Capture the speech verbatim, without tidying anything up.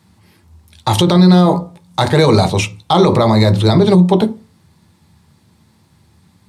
Αυτό ήταν ένα ακραίο λάθος. Άλλο πράγμα για τις γραμμές, δεν έχω ποτέ